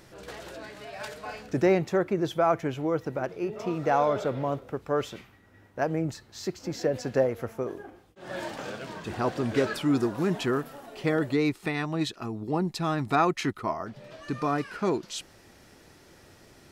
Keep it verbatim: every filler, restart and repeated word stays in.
Today in Turkey, this voucher is worth about eighteen dollars a month per person. That means sixty cents a day for food. To help them get through the winter, CARE gave families a one-time voucher card to buy coats,